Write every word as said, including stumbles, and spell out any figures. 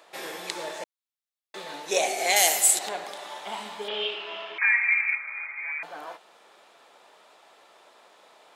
Yes. And they